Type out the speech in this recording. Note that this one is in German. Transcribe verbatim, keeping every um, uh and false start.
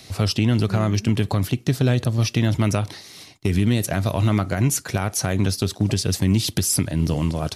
verstehen und so kann man bestimmte Konflikte vielleicht auch verstehen, dass man sagt, der will mir jetzt einfach auch nochmal ganz klar zeigen, dass das gut ist, dass wir nicht bis zum Ende unserer